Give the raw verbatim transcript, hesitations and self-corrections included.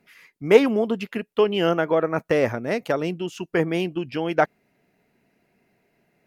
meio mundo de kryptoniano agora na Terra, né? Que além do Superman, do John e da